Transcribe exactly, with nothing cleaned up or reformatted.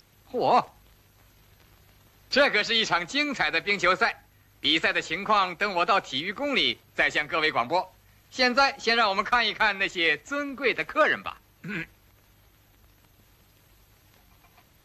嚯，这可是一场精彩的冰球赛，比赛的情况等我到体育宫里再向各位广播。现在先让我们看一看那些尊贵的客人吧。嗯